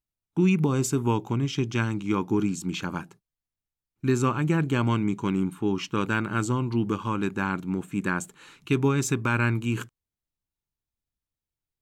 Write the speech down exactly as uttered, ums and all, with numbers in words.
گویی باعث واکنش جنگ یا گریز می شود. لذا اگر گمان می کنیم فحش دادن از آن رو به حال درد مفید است که باعث برانگیخت